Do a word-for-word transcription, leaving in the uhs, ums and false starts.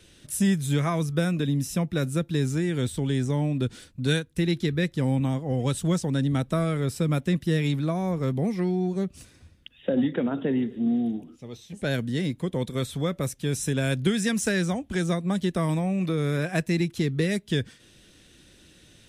Du house band de l'émission Plaza Plaisir sur les ondes de Télé-Québec. Et on, en, on reçoit son animateur ce matin, Pierre-Yves Lard. Bonjour. Salut, comment allez-vous? Ça va super bien. Écoute, on te reçoit parce que c'est la deuxième saison présentement qui est en ondes à Télé-Québec.